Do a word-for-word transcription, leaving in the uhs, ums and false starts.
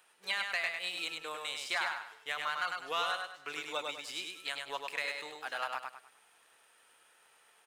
T N I Indonesia, yang mana gua beli dua biji, yang gua kira itu adalah lapak.